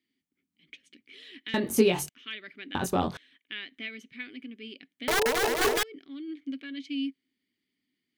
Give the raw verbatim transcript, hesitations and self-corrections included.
Interesting. Um, so yes, I highly recommend that as well. Uh, there is apparently going to be a film on the Vanity